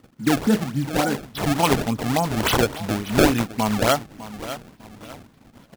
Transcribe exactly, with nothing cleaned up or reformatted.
Des pièces disparaissent suivant le continent du chef de Melik Manda.